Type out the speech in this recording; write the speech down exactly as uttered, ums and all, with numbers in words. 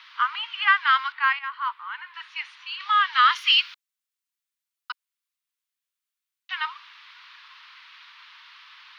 Amelia नामकायाः आनन्दस्य सीमा नासीत्।